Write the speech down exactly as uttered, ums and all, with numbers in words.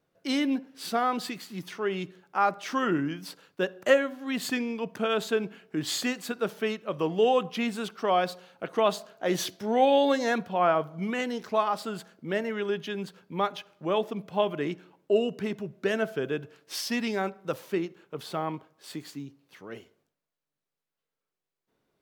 in Psalm sixty-three are truths that every single person who sits at the feet of the Lord Jesus Christ across a sprawling empire of many classes, many religions, much wealth and poverty, all people benefited sitting at the feet of Psalm sixty-three.